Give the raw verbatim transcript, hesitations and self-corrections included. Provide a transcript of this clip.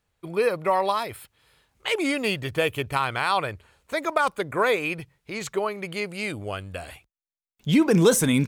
lived our life. Maybe you need to take a time out and think about the grade He's going to give you one day. You've been listening